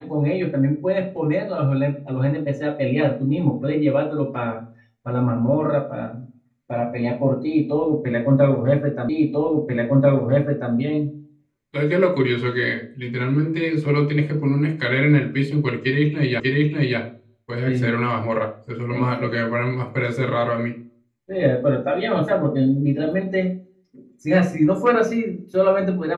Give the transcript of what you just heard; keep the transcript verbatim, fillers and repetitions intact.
con ellos, también puedes poner a los, a los N P C a pelear tú mismo, puedes llevártelo para pa la mazmorra, para para pelear por ti y todo, pelear contra los jefes también y todo, pelear contra los jefes también. ¿Sabes qué es lo curioso? Que literalmente solo tienes que poner una escalera en el piso en cualquier isla y ya, cualquier isla y ya puedes acceder sí. a una mazmorra. Eso es lo, más, lo que me parece raro a mí. Sí, pero está bien, o sea, porque literalmente, si, si no fuera así, solamente podríamos